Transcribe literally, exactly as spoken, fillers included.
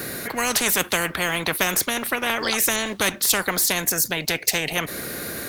World, he's a third pairing defenseman for that reason, but circumstances may dictate him